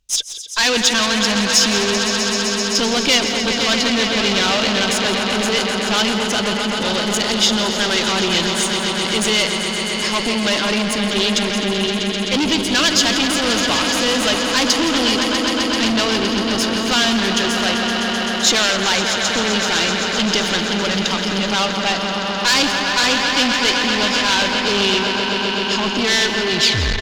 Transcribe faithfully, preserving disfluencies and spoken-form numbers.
I would challenge them to to look at the content they're putting out and ask, like, is it valuable to other people? Is it educational for my audience? Is it helping my audience engage with me? And if it's not checking some of those boxes, like, I totally, I know that we can post for fun or just, like, share our life, totally fine and different from what I'm talking about, but I, I think that you will have a healthier relationship.